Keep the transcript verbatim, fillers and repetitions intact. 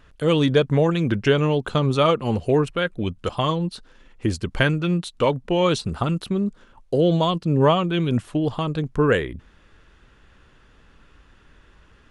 Early that morning, the general comes out on horseback with the hounds, his dependents, dog boys, and huntsmen, all mounted round him in full hunting parade.